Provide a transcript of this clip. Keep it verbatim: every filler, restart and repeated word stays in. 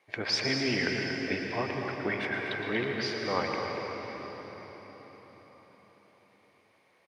The same year, they parted with to release Nigel.